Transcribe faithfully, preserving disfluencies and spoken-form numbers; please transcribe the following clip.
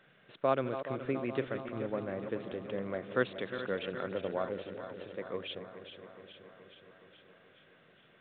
This bottom was completely different from the one I had visited during my first excursion under the waters of the Pacific Ocean.